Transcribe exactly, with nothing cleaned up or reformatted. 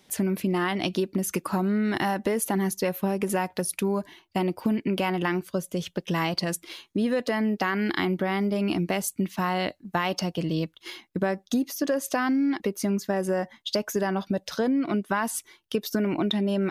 zu einem finalen Ergebnis gekommen äh, bist, dann hast du ja vorher gesagt, dass du deine Kunden gerne langfristig begleitest. Wie wird denn dann ein Branding im besten Fall weitergelebt? Übergibst du das dann, beziehungsweise steckst du da noch mit drin und was gibst du einem Unternehmen